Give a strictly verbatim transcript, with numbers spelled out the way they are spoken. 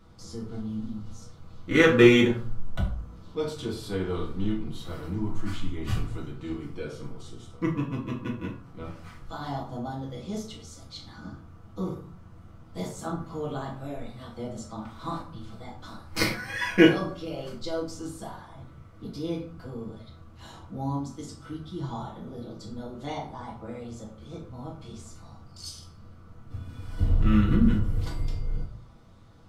Super mutants. Yeah, dude. Let's just say those mutants have a new appreciation for the Dewey Decimal System. No? Filed them under the history section, huh? Ooh, there's some poor librarian out there that's gonna haunt me for that pun. Okay, jokes aside, you did good. Warms this creaky heart a little to know that library's a bit more peaceful. Mm-hmm.